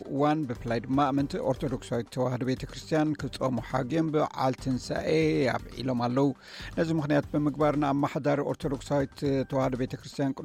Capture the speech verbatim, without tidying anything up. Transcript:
ዋን ብፍላይ ድማ ኣመንቲ ኦርቶዶክሳዊት ተዋህዶ ቤተክርስትያን ክጾሙ ሓግዮም ብዓልትንሳኤ ኣብዒሎም ኣለው ነዚ ምኽንያት ብምግባርና ኣማሕዳሪ ኦርቶዶክሳዊት ተዋህዶ ቤተክርስትያን